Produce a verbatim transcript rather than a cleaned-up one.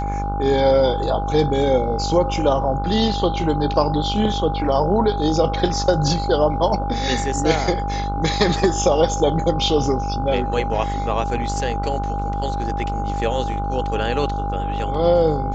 Et, euh, et après, ben, euh, soit tu la remplis, soit tu le mets par-dessus, soit tu la roules, et ils appellent ça différemment. Mais c'est ça. Mais, mais, mais ça reste la même chose au final. Mais moi, il m'aura fallu cinq ans pour comprendre ce que c'était qu'une différence du coup entre l'un et l'autre. Enfin, je veux dire, ouais.